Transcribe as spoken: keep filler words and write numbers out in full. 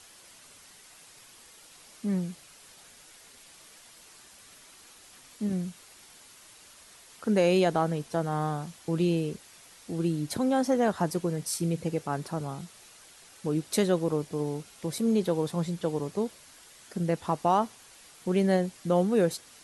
음. 음. 근데 에이야, 나는 있잖아. 우리, 우리 이 청년 세대가 가지고 있는 짐이 되게 많잖아. 뭐, 육체적으로도, 또 심리적으로, 정신적으로도. 근데 봐봐. 우리는 너무 열심히,